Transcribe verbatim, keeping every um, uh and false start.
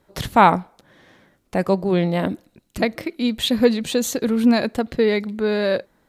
trwa tak ogólnie. Tak, i przechodzi przez różne etapy jakby